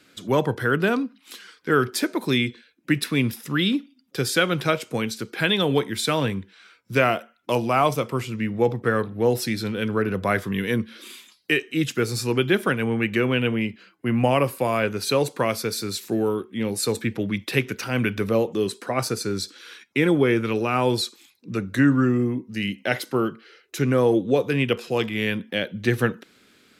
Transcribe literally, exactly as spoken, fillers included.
well prepared them, there are typically between three to seven touch points, depending on what you're selling, that allows that person to be well prepared, well seasoned, and ready to buy from you. And it, each business is a little bit different. And when we go in and we we modify the sales processes for, you know, salespeople, we take the time to develop those processes in a way that allows the guru, the expert, to know what they need to plug in at different